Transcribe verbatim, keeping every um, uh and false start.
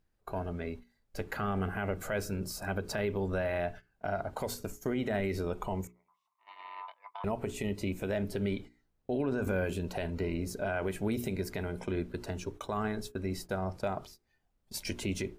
economy to come and have a presence, have a table there uh, across the three days of the conference, an opportunity for them to meet all of the Verge attendees, uh, which we think is going to include potential clients for these startups, strategic